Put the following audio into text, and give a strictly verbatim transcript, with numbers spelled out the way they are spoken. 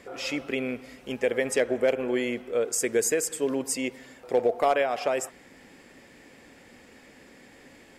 Și prin intervenția guvernului se găsesc soluții. Provocarea așa este